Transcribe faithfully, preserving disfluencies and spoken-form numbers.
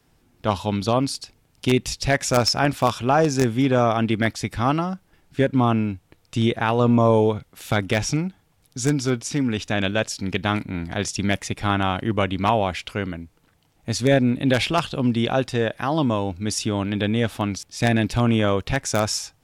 Doch umsonst. Geht Texas einfach leise wieder an die Mexikaner? Wird man die Alamo vergessen? Sind so ziemlich deine letzten Gedanken, als die Mexikaner über die Mauer strömen. Es werden in der Schlacht um die alte Alamo-Mission in der Nähe von San Antonio, Texas,